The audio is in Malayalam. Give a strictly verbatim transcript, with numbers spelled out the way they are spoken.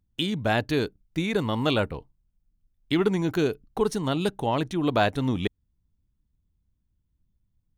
ഈ ബാറ്റ് തീരെ നന്നല്ലാട്ടോ. ഇവിടെ നിങ്ങക്ക് കുറച്ച് നല്ല ക്വാളിറ്റി ഉള്ള ബാറ്റൊന്നും ഇല്ലേ?